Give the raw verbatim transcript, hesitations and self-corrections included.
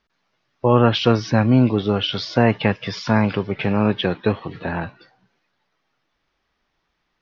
بارش را زمین گذاشت و سعی کرد که سنگ را به کنار جاده هل دهد.